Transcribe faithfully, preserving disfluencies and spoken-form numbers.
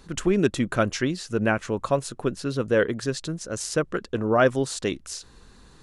between the two countries the natural consequences of their existence as separate and rival states.